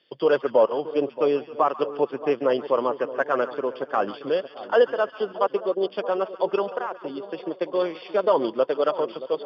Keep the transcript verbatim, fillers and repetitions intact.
po turę wyborów, więc to jest bardzo pozytywna informacja, taka, na którą czekaliśmy, ale teraz przez dwa tygodnie czeka nas ogrom pracy i jesteśmy tego świadomi, dlatego Rafał Trzaskowski